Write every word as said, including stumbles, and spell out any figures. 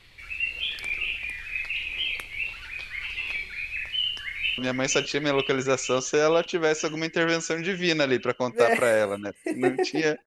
Minha mãe só tinha minha localização se ela tivesse alguma intervenção divina ali pra contar pra ela, né? Não tinha.